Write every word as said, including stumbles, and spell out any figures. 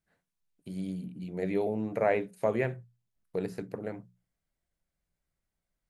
y, y me dio un ride Fabián. ¿Cuál es el problema?